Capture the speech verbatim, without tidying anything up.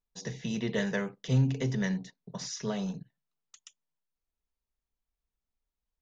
was defeated and their king Edmund was slain.